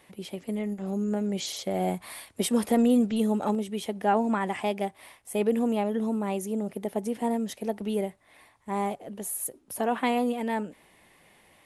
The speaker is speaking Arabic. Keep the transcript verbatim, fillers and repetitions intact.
شايفين ان هم مش مش مهتمين بيهم او مش بيشجعوهم على حاجة، سايبينهم يعملوا اللي هم عايزينه وكده، فدي فعلا مشكلة كبيرة. آه، بس بصراحة يعني انا